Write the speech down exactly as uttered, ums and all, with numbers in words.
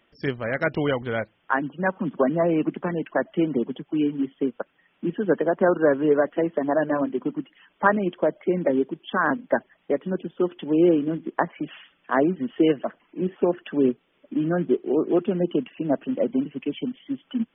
sevha yakatouya kudai. Handina kunzwa nyaya yekuti panoitwa tenda yekuti kuyenye sevha. Isu zvatakataurira vataisangana navo ndekuti panoitwa tenda yekutsvaga yatinoti software inonzi ASIS, haizi sevha, isoftware inonzi automated fingerprint identification system.